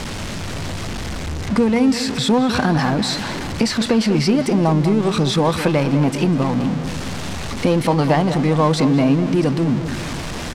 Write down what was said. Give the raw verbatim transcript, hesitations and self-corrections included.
Guleens Zorg aan Huis is gespecialiseerd in langdurige zorgverlening met inwoning. Een van de weinige bureaus in Maine die dat doen.